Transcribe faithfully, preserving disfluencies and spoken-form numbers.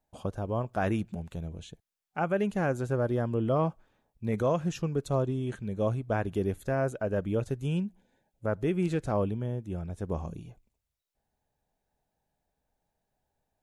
مخاطبان غریب ممکنه باشه. اول اینکه حضرت ولی امرالله نگاهشون به تاریخ نگاهی برگرفته از ادبیات دین و به ویژه تعالیم دیانت بهائیه.